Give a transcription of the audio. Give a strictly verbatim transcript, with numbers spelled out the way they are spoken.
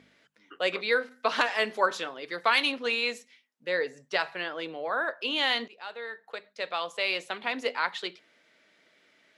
Like if you're, unfortunately, if you're finding fleas, there is definitely more. And the other quick tip I'll say is sometimes it actually